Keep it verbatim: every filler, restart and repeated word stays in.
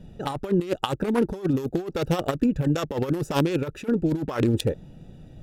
આપણને આક્રમણખોર લોકો તથા અતિ ઠંડા પવનો સામે રક્ષણ પૂરું પાડ્યું છે.